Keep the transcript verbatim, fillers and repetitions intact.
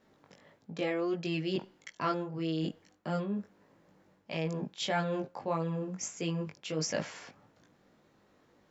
Darryl David, Ang Wei Neng, and Chan Khun Sing Joseph.